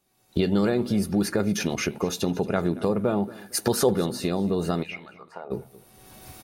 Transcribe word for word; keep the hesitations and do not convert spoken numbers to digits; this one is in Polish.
Jednoręki z błyskawiczną szybkością poprawił torbę, sposobiąc ją do zamierzonego celu.